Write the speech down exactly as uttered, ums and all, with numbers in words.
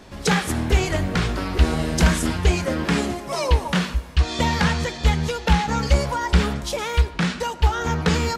Just beat it, just beat it. They like to get you, better leave while you can. Don't wanna be a